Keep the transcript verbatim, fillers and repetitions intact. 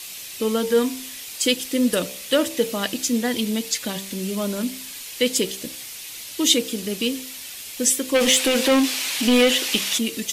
Doladım, çektim dört. dört defa içinden ilmek çıkarttım yuvanın ve çektim. Bu şekilde bir fıstık oluşturdum. bir, iki, üç,